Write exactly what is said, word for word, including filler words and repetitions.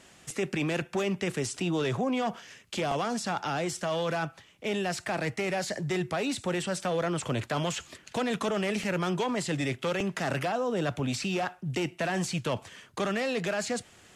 Este primer puente festivo de junio que avanza a esta hora en las carreteras del país. Por eso hasta ahora nos conectamos con el coronel Germán Gómez, el director encargado de la Policía de Tránsito. Coronel, gracias